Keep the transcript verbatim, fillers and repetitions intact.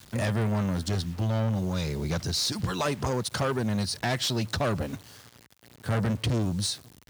Everyone was just blown away. We got this super light boat. It's carbon, and it's actually carbon. Carbon tubes